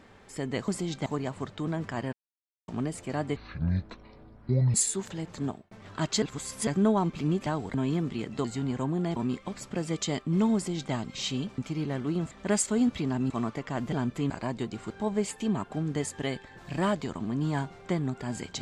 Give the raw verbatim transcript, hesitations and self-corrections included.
Se de douăzeci de ori a furtună în care românesc era definit un suflet nou. Acel fusese nou am plinit aur noiembrie douăzeci române o mie optsprezece, nouăzeci de ani și întirile lui răsfăind prin Amifonoteca de la întâi la radiodifut. Povestim acum despre Radio România de nota zece.